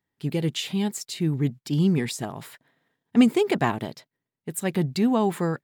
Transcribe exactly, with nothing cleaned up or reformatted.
You get a chance to redeem yourself. I mean, think about it. It's like a do-over